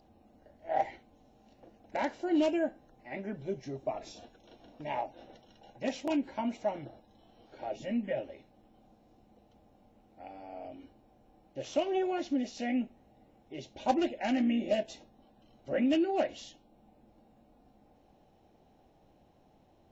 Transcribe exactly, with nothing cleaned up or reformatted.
Uh, back for another Angry Blue Jukebox. Now, this one comes from Cousin Billy. Um, the song he wants me to sing is Public Enemy hit Bring the Noise.